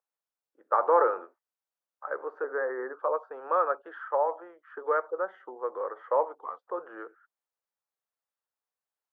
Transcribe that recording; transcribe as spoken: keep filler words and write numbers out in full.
e tá adorando. Aí você ganha ele e fala assim, mano, aqui chove, chegou a época da chuva agora, chove quase todo dia.